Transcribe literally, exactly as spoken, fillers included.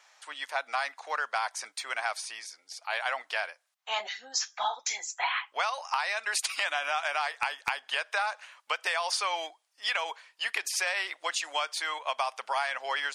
where you've had nine quarterbacks in two and a half seasons. I, I don't get it. And whose fault is that? Well, I understand, and I, and I, I, I get that, but they also, you know, you could say what you want to about the Brian Hoyers